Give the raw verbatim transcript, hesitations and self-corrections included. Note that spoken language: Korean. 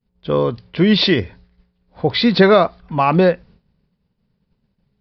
저 주희씨, 혹시 제가 마음에